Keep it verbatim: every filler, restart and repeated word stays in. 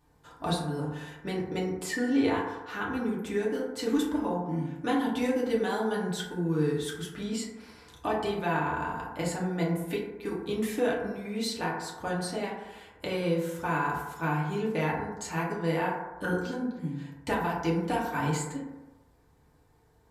og så videre. Men, men tidligere har man jo dyrket til husbehov. Mm. Man har dyrket det mad, man skulle, øh, skulle spise, og det var, altså man fik jo indført nye slags grøntsager øh, fra, fra hele verden, takket være adelen. Mm. Der var dem, der rejste.